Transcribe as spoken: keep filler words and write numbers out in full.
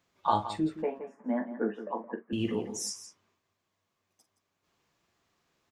are two famous members of the Beatles.